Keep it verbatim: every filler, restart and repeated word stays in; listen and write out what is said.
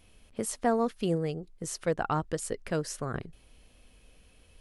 His fellow feeling is for the opposite coastline.